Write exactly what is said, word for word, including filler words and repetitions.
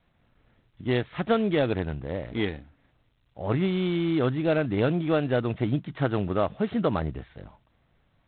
이게 사전 계약을 했는데 예. 어리 어지간한 내연기관 자동차 인기 차종보다 훨씬 더 많이 됐어요.